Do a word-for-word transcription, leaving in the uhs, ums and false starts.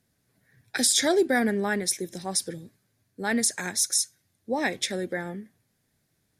As Charlie Brown and Linus leave the hospital, Linus asks, Why, Charlie Brown?